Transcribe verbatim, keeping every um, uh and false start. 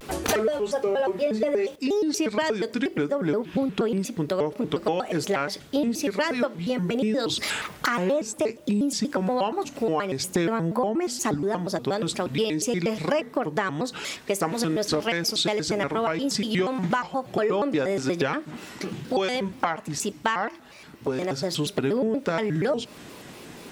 w w w punto i n s i punto gov punto co slash INSI Radio. Bienvenidos a este INSI. Como vamos, Juan Esteban Gómez, saludamos a toda nuestra audiencia y les recordamos que estamos en nuestras redes sociales en arroba INSI-Colombia. Desde ya pueden participar, pueden hacer sus preguntas, los